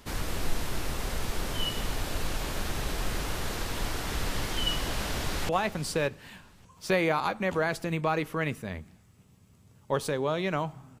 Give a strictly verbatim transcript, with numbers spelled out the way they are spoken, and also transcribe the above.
Wife and said, say, uh, I've never asked anybody for anything. Or say, well, you know,